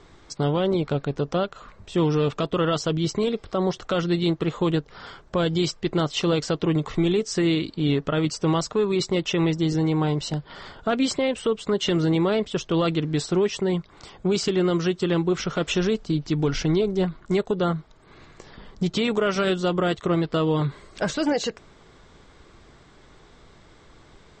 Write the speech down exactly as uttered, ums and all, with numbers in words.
Оснований, как это так? Все уже в который раз объяснили, потому что каждый день приходят по десять-пятнадцать человек сотрудников милиции и правительства Москвы выяснять, чем мы здесь занимаемся. Объясняем, собственно, чем занимаемся, что лагерь бессрочный, выселенным жителям бывших общежитий идти больше негде, некуда. Детей угрожают забрать, кроме того. А что значит